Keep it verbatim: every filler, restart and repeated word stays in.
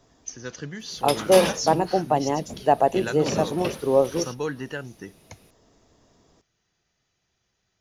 Els dos van acompanyats de petits éssers monstruosos.